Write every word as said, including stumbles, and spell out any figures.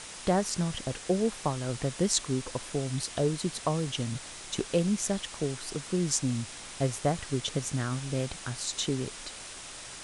does not at all follow that this group of forms owes its origin to any such course of reasoning as that which has now led us to it.